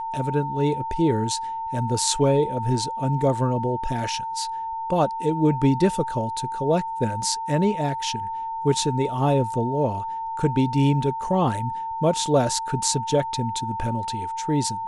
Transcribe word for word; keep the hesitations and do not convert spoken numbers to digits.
evidently appears and the sway of his ungovernable passions. But it would be difficult to collect thence any action which in the eye of the law could be deemed a crime, much less could subject him to the penalty of treason.